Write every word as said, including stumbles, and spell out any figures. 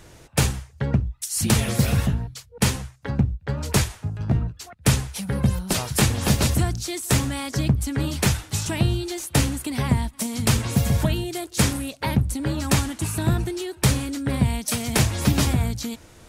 Sierra. Here we go. Talk to me. Touch is so magic to me. The strangest things can happen. The way that you react to me, I wanna do something you can't imagine. Imagine.